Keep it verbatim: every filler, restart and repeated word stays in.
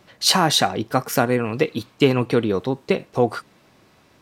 シャーシャー威嚇されるので一定の距離をとって遠く